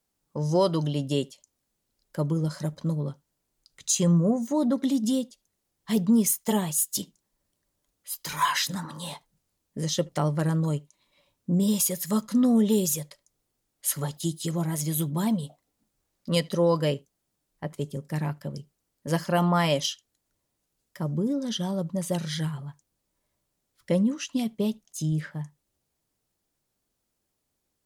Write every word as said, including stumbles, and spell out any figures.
В воду глядеть. Кобыла храпнула. К чему в воду глядеть? Одни страсти. Страшно мне, зашептал Вороной. Месяц в окно лезет. Схватить его разве зубами? Не трогай, ответил Караковый. Захромаешь. Кобыла жалобно заржала. В конюшне опять тихо.